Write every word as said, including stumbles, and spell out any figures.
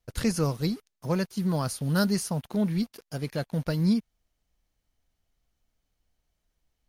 la trésorerie relativement à son indécente conduite avec la compagnie